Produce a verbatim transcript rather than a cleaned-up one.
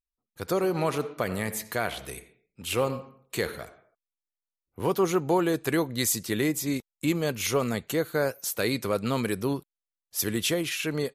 которые может понять каждый. Джон Кеха. Вот уже более трех десятилетий имя Джона Кеха стоит в одном ряду с величайшими